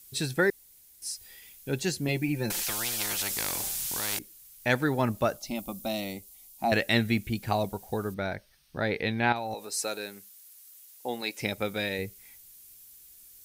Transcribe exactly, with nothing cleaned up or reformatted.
which is very, you know, just maybe even three years ago, right? Everyone but Tampa Bay had an M V P caliber quarterback, right? And now all of a sudden, only Tampa Bay